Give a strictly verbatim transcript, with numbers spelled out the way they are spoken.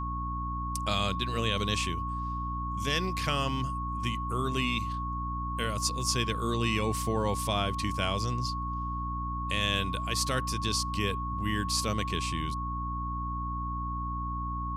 Uh, didn't really have an issue. Then come the early, let's, let's say the early oh four, oh five, two thousands, and I start to just get weird stomach issues.